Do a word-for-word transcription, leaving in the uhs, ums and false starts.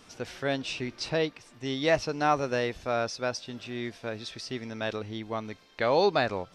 It's the French who take the yet another. They've uh, Sebastian Juve uh, just receiving the medal. He won the gold medal